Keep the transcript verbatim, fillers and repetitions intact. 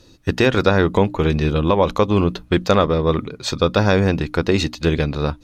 Et R-tähega konkurendid on lavalt kadunud, võib tänapäeval seda täheühendit ka teisiti tõlgendada.